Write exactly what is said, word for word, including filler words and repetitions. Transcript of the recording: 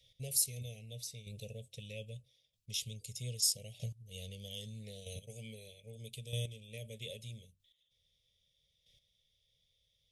نفسي انا عن نفسي جربت اللعبة مش من كتير الصراحة، يعني مع ان رغم رغم كده يعني اللعبة دي قديمة.